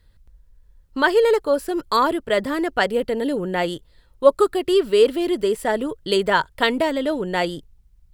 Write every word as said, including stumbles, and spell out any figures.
మహిళల కోసం ఆరు ప్రధాన పర్యటనలు ఉన్నాయి, ఒక్కొక్కటీ వేర్వేరు దేశాలు లేదా ఖండాలలో ఉన్నాయి.